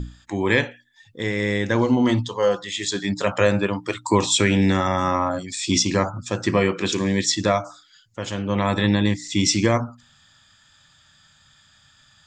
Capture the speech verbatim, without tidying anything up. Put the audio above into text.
pure. E da quel momento poi ho deciso di intraprendere un percorso in, eh, in fisica. Infatti poi ho preso l'università facendo una triennale in fisica